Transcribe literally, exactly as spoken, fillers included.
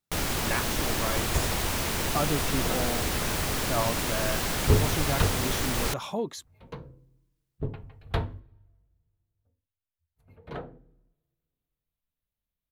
natural rights. Other people felt that compulsory vaccination was a hoax.